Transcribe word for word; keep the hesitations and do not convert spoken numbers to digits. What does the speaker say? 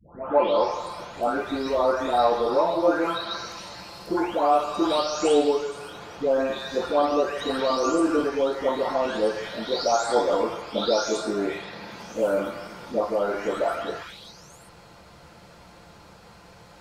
Follow, and if you are now the wrong version, too fast, too much forward, then the front leg can run a little bit away from the hind leg and get back forward, and that would be um, not very productive.